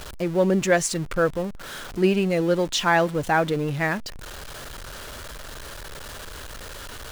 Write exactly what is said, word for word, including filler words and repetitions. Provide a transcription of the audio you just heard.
A woman dressed in purple, leading a little child without any hat.